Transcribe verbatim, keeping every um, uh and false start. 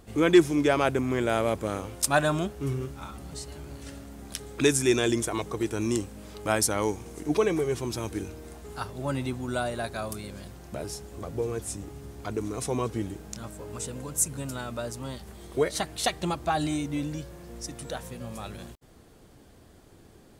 Rendez-vous m'gay madame moi là papa. Madame ou? Ah, les dis les dans ligne ça m'a compétent ni. Bah ça oh. Vous connaissez moi mes femmes ça en pile. Ah, vous connaissez des boulas et la caouille men. Base, bah bon menti. Madame moi en forme en pile. En forme. Moi j'aime gon petit grain là base moi. Ouais. Chaque chaque temps m'a parlé de lui, c'est tout à fait normal.